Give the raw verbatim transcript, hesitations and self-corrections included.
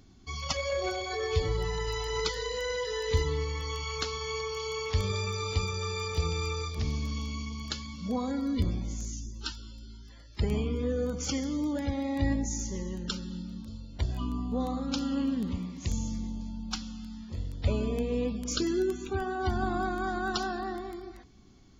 Once failed to answer, oneness egg to fry.